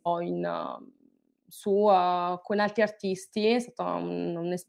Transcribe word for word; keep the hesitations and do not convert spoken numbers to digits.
in su uhm, con altri artisti, è stata un un'es